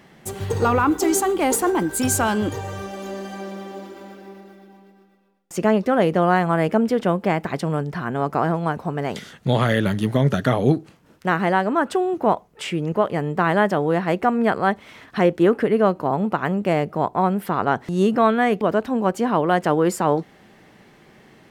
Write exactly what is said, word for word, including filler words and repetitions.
瀏覽最新嘅新聞資訊。時間亦都嚟到咧，我哋今朝早嘅大眾論壇啦。各位好，我係鄺美玲，我係梁劍光，大家好。嗱係啦，咁啊，中國全國人大咧就會喺今日咧係表決呢個港版嘅國安法啦。議案咧獲得通過之後咧，就會受